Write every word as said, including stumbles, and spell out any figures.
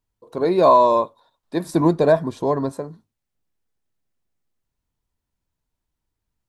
بطارية تفصل وانت رايح مشوار مثلا.